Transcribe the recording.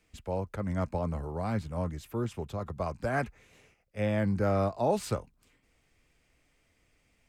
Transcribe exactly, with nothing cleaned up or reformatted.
Baseball coming up on the horizon August first. We'll talk about that. And uh, also,